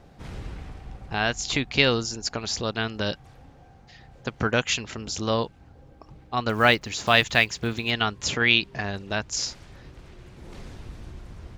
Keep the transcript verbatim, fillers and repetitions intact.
Uh, that's two kills, and it's going to slow down the the production from Zlo. On the right, there's five tanks moving in on three, and that's